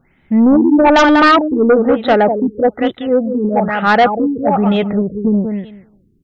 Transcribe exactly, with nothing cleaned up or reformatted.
नीलममा तेलुगु चलचित्रकी एकजना भारतीय अभिनेत्री थिइन्।